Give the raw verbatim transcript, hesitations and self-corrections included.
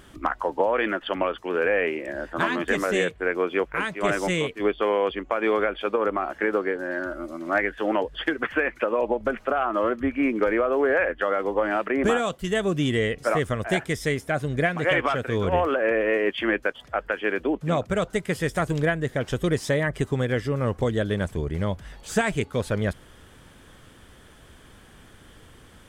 Ma Kokorin insomma lo escluderei, eh, non anche mi sembra se, di essere così offensivo nei confronti di questo simpatico calciatore, ma credo che eh, non è che se uno si presenta dopo Beltrano, il vichingo, è arrivato qui, eh, gioca Kokorin la prima. Però ti devo dire, però, Stefano, te eh, che sei stato un grande calciatore, gol e ci mette a tacere tutti. No, no, però te che sei stato un grande calciatore sai anche come ragionano poi gli allenatori, no? Sai che cosa mi ha